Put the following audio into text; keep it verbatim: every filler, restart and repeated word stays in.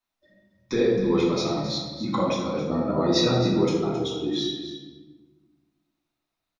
Té dues vessants i consta de planta baixa i dues plantes pis.